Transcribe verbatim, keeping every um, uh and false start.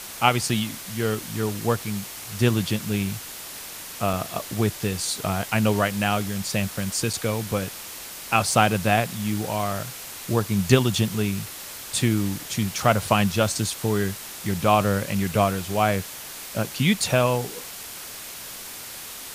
obviously you're you're working diligently uh, with this. Uh, I know right now you're in San Francisco, but outside of that, you are working diligently to to try to find justice for your, your daughter and your daughter's wife. Uh, can you tell